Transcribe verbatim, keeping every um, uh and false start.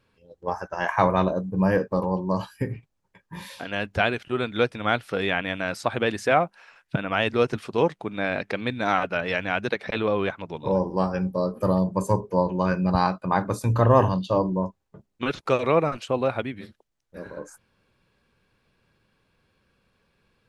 الواحد هيحاول على قد ما يقدر والله. انا انت عارف، لولا إن دلوقتي انا معايا الف... يعني انا صاحي بقالي ساعه، فانا معايا دلوقتي الفطار، كنا كملنا قعده. يعني قعدتك حلوه قوي يا احمد والله. والله انت اكتر، أنا انبسطت والله ان انا قعدت معاك، بس نكررها ان شاء الله. متكرره ان شاء الله يا حبيبي. خلاص.